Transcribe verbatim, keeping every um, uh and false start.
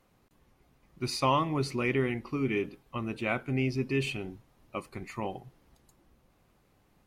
The song was later included on the Japanese edition of "Control".